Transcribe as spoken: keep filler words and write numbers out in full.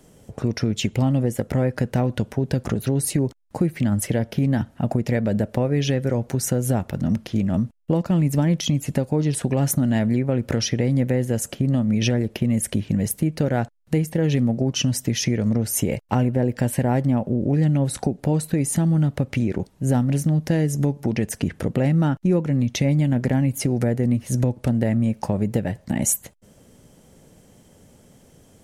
uključujući planove za projekat autoputa kroz Rusiju koji finansira Kina, a koji treba da poveže Evropu sa zapadnom Kinom. Lokalni zvaničnici također su glasno najavljivali proširenje veza s Kinom i želje kineskih investitora da istraži mogućnosti širom Rusije, ali velika saradnja u Uljanovsku postoji samo na papiru. Zamrznuta je zbog budžetskih problema i ograničenja na granici uvedenih zbog pandemije kovid devetnaest.